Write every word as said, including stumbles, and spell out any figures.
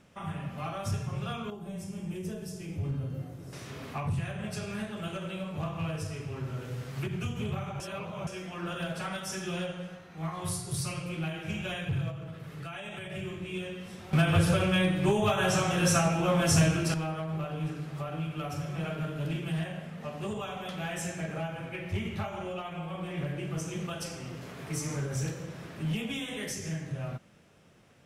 बारह से पंद्रह लोग हैं इसमें मेजर स्टेक होल्डर। आप शहर में चल रहे हैं तो नगर निगम बहुत बड़ा स्टेक होल्डर है, विद्युत विभाग स्टेक होल्डर है। अचानक से जो है वहाँ उस उस सड़क की लाइट ही गायब है, गाय बैठी होती है। मैं बचपन में दो बार ऐसा मेरे साथ हुआ, मैं साइकिल चला रहा हूँ बारहवीं बारहवीं क्लास में, मेरा घर गली में है, और दो बार मैं गाय से टकरा करके ठीक ठाक रोला हुआ, मेरी हड्डी पसली बच गई किसी वजह से। ये भी एक एक्सीडेंट है।